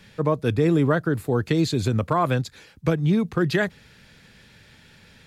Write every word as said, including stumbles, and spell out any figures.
about the daily record for cases in the province, but new project